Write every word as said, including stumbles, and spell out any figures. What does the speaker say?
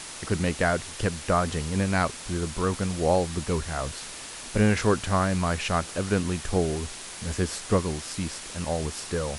I could make out he kept dodging in and out through the broken wall of the goat house, but in a short time my shots evidently told, as his struggles ceased and all was still.